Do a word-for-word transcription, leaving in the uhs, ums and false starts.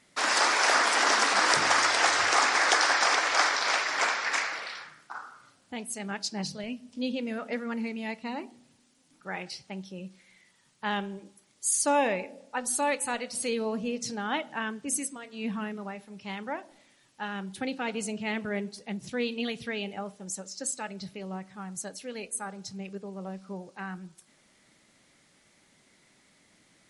Thanks so much, Natalie. Can you hear me? Everyone hear me okay? Great, thank you. Um, so, I'm so excited to see you all here tonight. Um, this is my new home away from Canberra. Um, twenty-five years in Canberra and, and three, nearly three in Eltham, so it's just starting to feel like home. So it's really exciting to meet with all the local um,